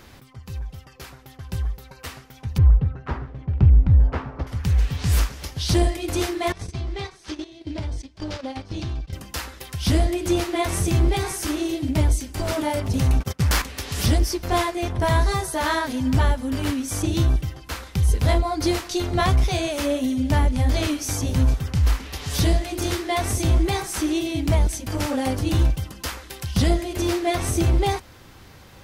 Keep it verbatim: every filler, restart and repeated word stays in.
Je lui dis merci, merci, merci pour la vie. Je lui dis merci, merci, merci pour la vie. Je ne suis pas né par hasard, il m'a voulu ici. C'est vraiment Dieu qui m'a créé, il m'a bien réussi. Je lui dis merci, merci, merci pour la vie. Je lui dis merci, merci.